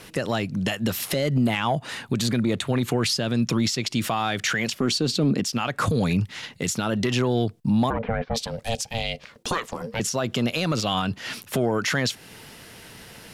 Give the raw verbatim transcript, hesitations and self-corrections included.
that like that the FedNow, which is going to be a twenty-four seven, three sixty-five transfer system, it's not a coin. It's not a digital monetary system. It's a platform. It's like an Amazon for transfer.